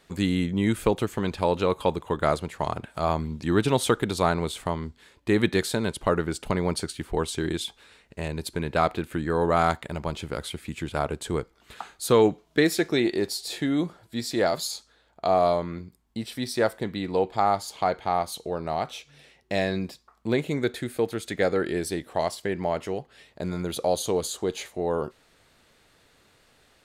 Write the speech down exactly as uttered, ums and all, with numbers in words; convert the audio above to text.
the new filter from IntelliGel called the Corgasmatron. Um, the original circuit design was from David Dixon. It's part of his twenty-one sixty-four series, and it's been adapted for Eurorack and a bunch of extra features added to it. So basically, it's two V C Fs. Um, each V C F can be low pass, high pass, or notch. And linking the two filters together is a crossfade module. And then there's also a switch for